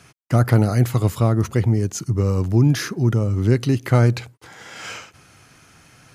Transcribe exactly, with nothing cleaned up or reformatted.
Gar keine einfache Frage. Sprechen wir jetzt über Wunsch oder Wirklichkeit?